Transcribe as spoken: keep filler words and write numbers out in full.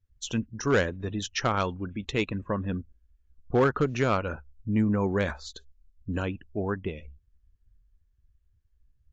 constant dread that his child would be taken from him, poor Kojata knew no rest, night or day.